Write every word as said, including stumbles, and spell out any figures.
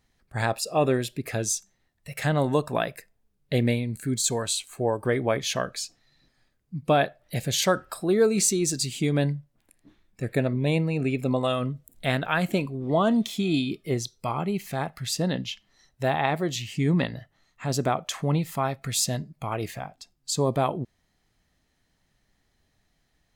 Perhaps others because they kind of look like a main food source for great white sharks. But if a shark clearly sees it's a human, they're going to mainly leave them alone. And I think one key is body fat percentage. The average human has about twenty-five percent body fat. So about